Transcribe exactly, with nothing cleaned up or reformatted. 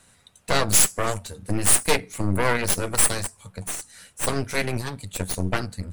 Doves sprouted, then escaped from various oversized pockets, some trailing handkerchiefs or bunting.